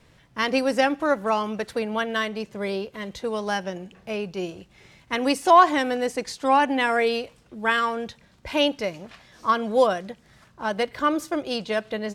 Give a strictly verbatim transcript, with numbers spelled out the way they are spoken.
And he was emperor of Rome between one ninety-three and two eleven A D. And we saw him in this extraordinary round painting on wood uh, that comes from Egypt and is